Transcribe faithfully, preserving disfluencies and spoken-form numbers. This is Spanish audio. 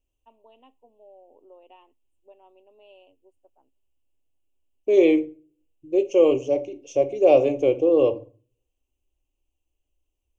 tan buena como lo era antes. Bueno, a mí no me gusta tanto. Sí, de hecho, Shaki- Shakira, dentro de todo,